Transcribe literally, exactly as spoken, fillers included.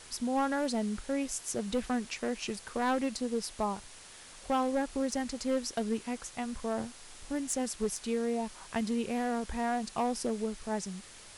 mourners and priests of different churches crowded to the spot, while representatives of the ex-emperor, Princess Wisteria, and the heir apparent also were present.